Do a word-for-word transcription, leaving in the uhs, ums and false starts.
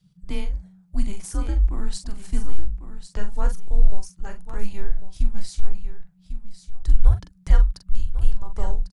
Then, with a sudden burst of feeling that was almost like prayer, he resumed, "Do not tempt me, Amabel.